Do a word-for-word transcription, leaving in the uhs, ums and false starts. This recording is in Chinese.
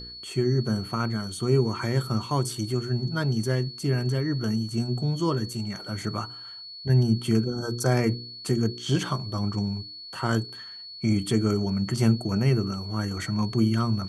去日本发展，所以我还很好奇，就是那你在既然在日本已经工作了几年了，是吧？那你觉得在这个职场当中，它与这个我们之前国内的文化有什么不一样的吗？